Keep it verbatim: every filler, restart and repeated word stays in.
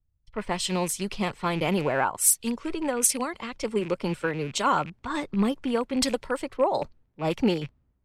Professionals you can't find anywhere else, including those who aren't actively looking for a new job, but might be open to the perfect role, like me.